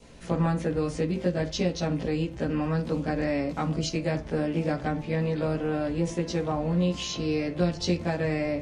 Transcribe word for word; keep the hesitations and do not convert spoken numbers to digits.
Performanță deosebită, dar ceea ce am trăit în momentul în care am câștigat Liga Campionilor este ceva unic și doar cei care